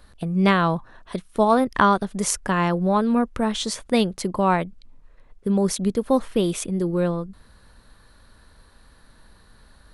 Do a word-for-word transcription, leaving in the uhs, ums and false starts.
and now had fallen out of the sky one more precious thing to guard, the most beautiful face in the world.